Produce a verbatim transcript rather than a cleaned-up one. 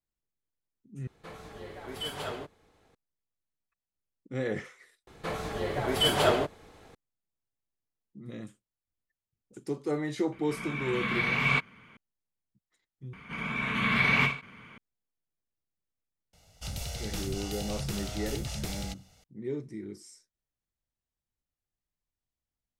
É, né? É totalmente oposto um do outro, né? O Ryuga, nossa, energia era insano. Meu Deus.